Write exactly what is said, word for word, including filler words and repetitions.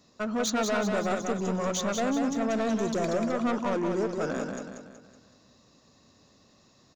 آنها شوند و وقتی بیمار شوند میتوانند دیگران را هم آلوده کنند.